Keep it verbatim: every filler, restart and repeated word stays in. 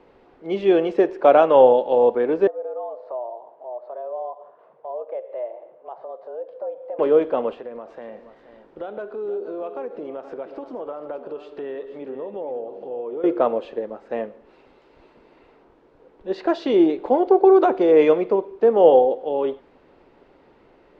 にじゅうに節からのベルゼブル論争、それを受けて、まあ、その続きと言っても良いかもしれません。段落分かれていますが、一つの段落として見るのも良いかもしれません。しかしこのところだけ読み取っても